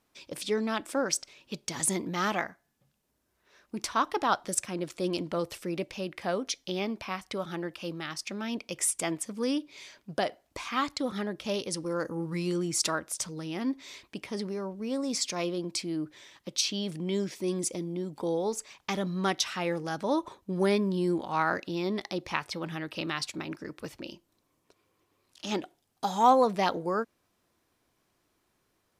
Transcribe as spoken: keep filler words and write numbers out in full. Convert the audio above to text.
If you're not first, it doesn't matter. We talk about this kind of thing in both Free to Paid Coach and Path to one hundred K Mastermind extensively, but Path to one hundred K is where it really starts to land because we are really striving to achieve new things and new goals at a much higher level when you are in a Path to one hundred K Mastermind group with me. And all of that work